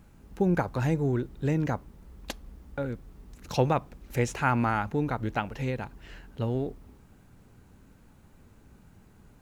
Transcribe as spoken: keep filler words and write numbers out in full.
ผู้กำกับก็ให้กูเล่นกับเออเขาแบบเฟซไทม์มาผู้กำกับอยู่ต่างประเทศอ่ะแล้ว